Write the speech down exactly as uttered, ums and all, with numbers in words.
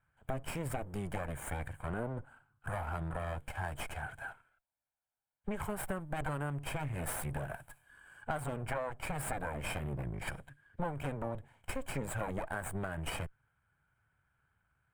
با چیز دیگری فکر کنم راهم را کج کردم. میخواستم بدانم چه حسی دارد. از آنجا چه صدایی شنیده میشد. ممکن بود چه چیزهایی از من شنیده